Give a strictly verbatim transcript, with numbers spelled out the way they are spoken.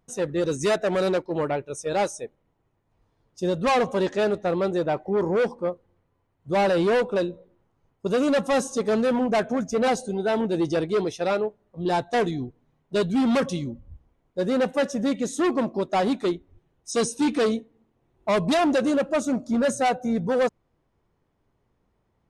صاحب ډېره زیاته مننه کوم او ډاکټر سراج صاحب چې د دواړو فریقینو ترمنځ دا کور روغ کړ، دواړه یو کړل. خو د دې نه پس چې کوم دی مونږ دا ټول چې ناست یو نو دا مونږ د دې جرګې مشرانو ملاتړ یو، د دوی مټ یو. د دې نه پس چې دې کې څوک هم کوتاهي کوي، سستي کوي او بیا هم د دې نه پس هم کینه ساتي، بغض